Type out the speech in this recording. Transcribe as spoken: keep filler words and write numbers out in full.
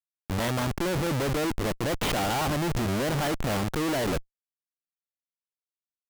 नेमांतले हे बदल रोखडेच शाळा आनी ज्युनियर हाय खेळांकय लायल्यात.